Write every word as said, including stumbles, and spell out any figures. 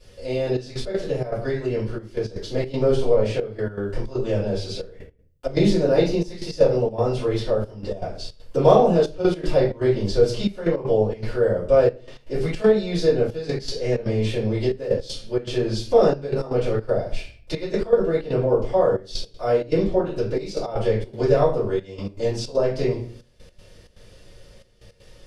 and it's expected to have greatly improved physics, making most of what I show here completely unnecessary. I'm using the nineteen sixty-seven Le Mans race car from D A Z. The model has poser-type rigging, so it's keyframeable in Carrera, but if we try to use it in a physics animation, we get this, which is fun, but not much of a crash. To get the car to break into more parts, I imported the base object without the rigging and selecting